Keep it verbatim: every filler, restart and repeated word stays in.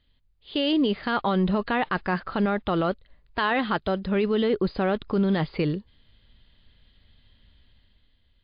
সেই নিশা অন্ধকাৰ আকাশখনৰ তলত তাৰ হাতত ধৰিবলৈ ওচৰত কোনো নাছিল।